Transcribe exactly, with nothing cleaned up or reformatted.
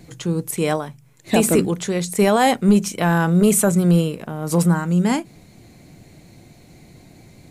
určujú ciele. Ty Chápem. si určuješ ciele, my, my sa s nimi zoznámime